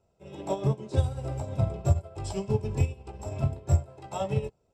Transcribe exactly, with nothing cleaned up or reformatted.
গরম চা চুমুক দিই আমি